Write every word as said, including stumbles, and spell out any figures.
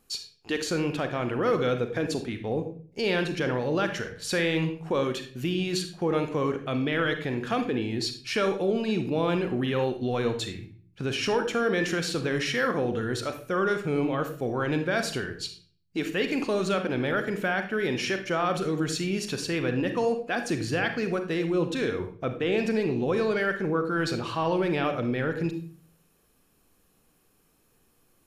Dixon, Ticonderoga, the pencil people, and General Electric, saying, quote, these quote-unquote American companies show only one real loyalty, to the short-term interests of their shareholders, a third of whom are foreign investors. If they can close up an American factory and ship jobs overseas to save a nickel, that's exactly what they will do, abandoning loyal American workers and hollowing out American